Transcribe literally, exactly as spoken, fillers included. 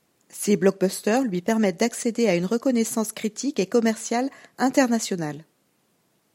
Ces blockbusters lui permettent d'accéder à une reconnaissance critique et commerciale internationale.